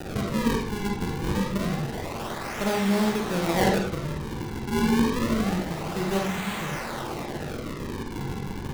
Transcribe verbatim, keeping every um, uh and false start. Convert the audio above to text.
But I know that there are other things who don't care.